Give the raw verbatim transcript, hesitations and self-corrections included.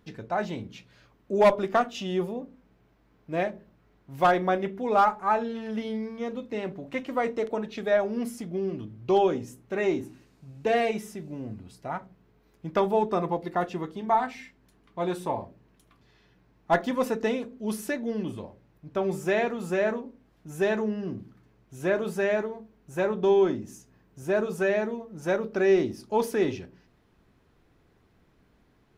tá, gente? O aplicativo, né, vai manipular a linha do tempo. O que que vai ter quando tiver um segundo, dois, três, dez segundos, tá? Então, voltando para o aplicativo aqui embaixo, olha só. Aqui você tem os segundos, ó. Então, zero zero zero um, zero zero zero dois, zero zero zero três, ou seja,